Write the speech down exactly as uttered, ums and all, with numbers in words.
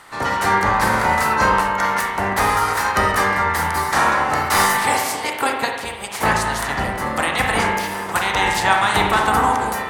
Если кое-какими частностями пренебречь, мне нельзя моей подругой